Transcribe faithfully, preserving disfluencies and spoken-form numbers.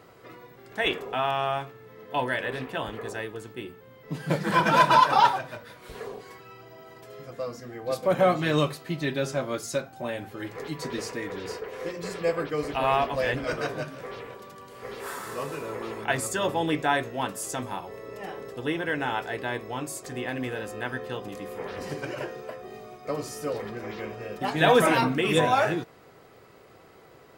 Hey, uh... oh, right, I didn't kill him because I was a bee. I thought that was going to be a weapon. Despite how it may look, P J does have a set plan for each of these stages. It just never goes according uh, to plan. Okay. I still have only died once, somehow. Yeah. Believe it or not, I died once to the enemy that has never killed me before. That was still a really good hit. That, that was an amazing hit.